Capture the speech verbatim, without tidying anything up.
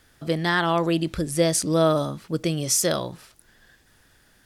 and not already possess love within yourself.